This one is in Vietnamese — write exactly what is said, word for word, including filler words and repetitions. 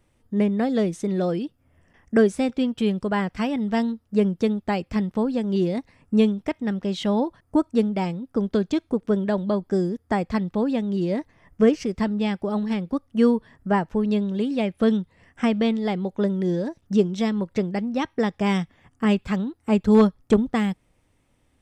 nên nói lời xin lỗi. Đội xe tuyên truyền của bà Thái Anh Văn dừng chân tại thành phố Gia Nghĩa, nhưng cách năm cây số, Quốc dân đảng cũng tổ chức cuộc vận động bầu cử tại thành phố Gia Nghĩa với sự tham gia của ông Hàn Quốc Du và phu nhân Lý Giai Phân. Hai bên lại một lần nữa diễn ra một trận đánh giáp la cà, ai thắng ai thua chúng ta.